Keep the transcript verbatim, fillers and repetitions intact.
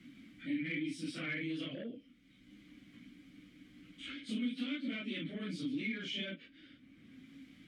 and maybe society as a whole. So we've talked about the importance of leadership,